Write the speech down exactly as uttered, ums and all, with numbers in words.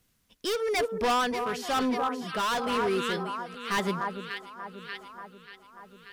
Even if Bond, for some godly reason, has a